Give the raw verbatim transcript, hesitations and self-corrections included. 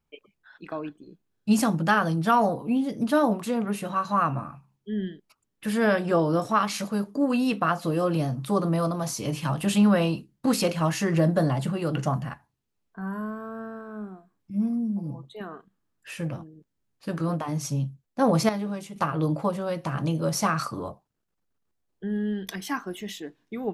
一高一低。影响不大的。你知道我，你你知道我们之前不是学画画吗？嗯就是有的画师会故意把左右脸做的没有那么协调，就是因为不协调是人本来就会有的状态。啊，哦，嗯，这样，是的，嗯，所以不用担心。但我现在就会去打轮廓，就会打那个下颌。嗯，哎，下颌确实，因为我